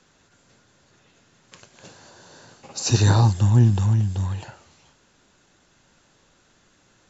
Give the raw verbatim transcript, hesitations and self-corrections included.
сериал ноль ноль ноль